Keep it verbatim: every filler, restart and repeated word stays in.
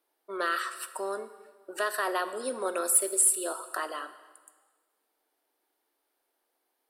محو کن و قلموی مناسب سیاه قلم.